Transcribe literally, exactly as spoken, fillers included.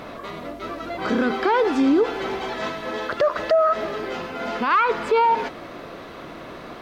Крокодил. Кто-кто? Катя.